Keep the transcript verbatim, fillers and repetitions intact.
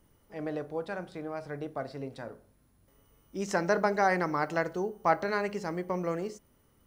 MLA Pocharam Srinivasa Reddy పరిశీలించారు. ఈ సందర్భంగా ఆయన మాట్లాడుతూ పట్టణానికి సమీపంలోని